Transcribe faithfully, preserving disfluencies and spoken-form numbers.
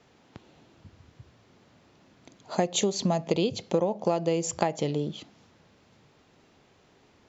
хочу смотреть про кладоискателей